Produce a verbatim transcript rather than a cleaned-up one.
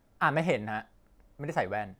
อ่านไม่เห็นฮะไม่ได้ใส่แว่น